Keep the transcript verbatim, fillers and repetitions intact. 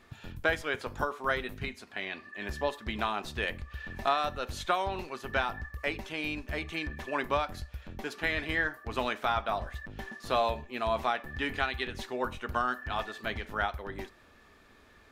Basically, it's a perforated pizza pan, and it's supposed to be non-stick. Uh, the stone was about eighteen, eighteen to twenty bucks. This pan here was only five dollars. So, you know, if I do kind of get it scorched or burnt, I'll just make it for outdoor use.